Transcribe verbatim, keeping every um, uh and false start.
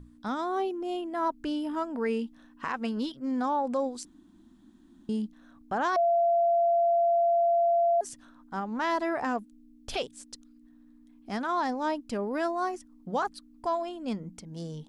I may not be hungry, having eaten all those, but I it's a matter of taste, and I like to realize what's going into me.